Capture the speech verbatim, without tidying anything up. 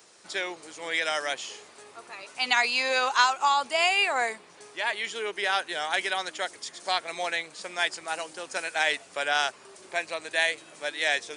Two is when we get our rush. Okay. And are you out all day or? Yeah, usually we'll be out. You know, I get on the truck at six o'clock in the morning. Some nights I'm not home till ten at night, but uh, depends on the day. But yeah, so